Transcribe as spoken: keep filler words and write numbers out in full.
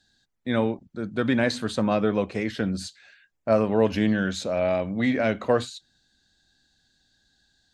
you know, that'd be nice for some other locations, uh, the World Juniors. Uh, we, of course,